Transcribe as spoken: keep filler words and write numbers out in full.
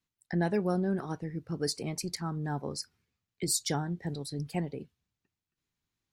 Another well-known author who published anti-Tom novels is John Pendleton Kennedy.